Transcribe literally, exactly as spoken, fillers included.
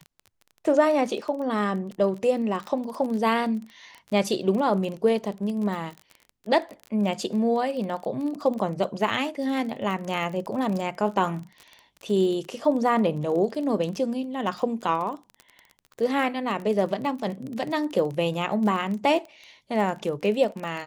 Thực ra nhà chị không làm, đầu tiên là không có không gian. Nhà chị đúng là ở miền quê thật nhưng mà đất nhà chị mua ấy thì nó cũng không còn rộng rãi. Thứ hai là làm nhà thì cũng làm nhà cao tầng. Thì cái không gian để nấu cái nồi bánh chưng ấy nó là không có. Thứ hai nữa là bây giờ vẫn đang vẫn vẫn đang kiểu về nhà ông bà ăn Tết, nên là kiểu cái việc mà